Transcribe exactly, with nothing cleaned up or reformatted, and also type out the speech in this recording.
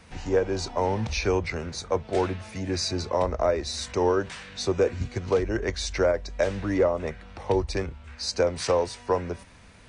He had his own children's aborted fetuses on ice stored so that he could later extract embryonic potent stem cells from the